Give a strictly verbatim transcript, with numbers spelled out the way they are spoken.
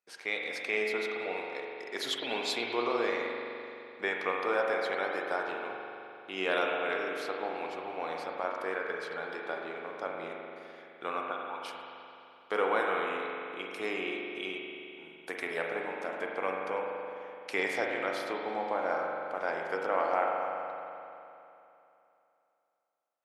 Es que, es que eso es como, eso es como un símbolo de, de pronto de atención al detalle, ¿no? Y a las mujeres les gusta como mucho como esa parte de la atención al detalle, uno también lo nota mucho. Pero bueno, y, y que y, y te quería preguntar de pronto, ¿qué desayunas tú como para, para irte a trabajar?